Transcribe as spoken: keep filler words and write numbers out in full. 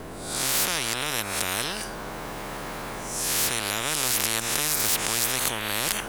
Se lava los dientes después de comer.